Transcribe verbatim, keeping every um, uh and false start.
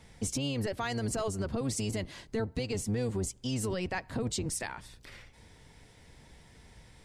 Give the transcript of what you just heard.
These teams that find themselves in the postseason, their biggest move was easily that coaching staff.